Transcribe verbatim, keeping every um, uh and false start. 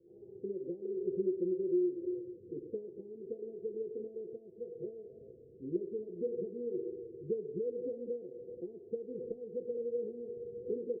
तुम्हें गाली इसलिए तुमको दी, उसका काम करने के लिए तुम्हारे पास वक्त है। लेकिन अब्दुल खबीर जो जेल के अंदर आज चौबीस साल से पड़े हुए हैं, उनको